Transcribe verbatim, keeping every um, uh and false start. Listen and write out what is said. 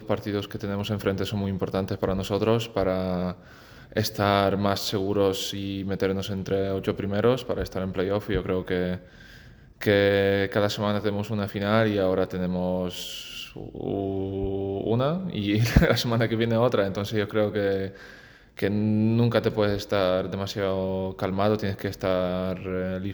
Los partidos que tenemos enfrente son muy importantes para nosotros, para estar más seguros y meternos entre ocho primeros, para estar en playoff. Yo creo que, que cada semana tenemos una final y ahora tenemos una y la semana que viene otra. Entonces yo creo que, que nunca te puedes estar demasiado calmado, tienes que estar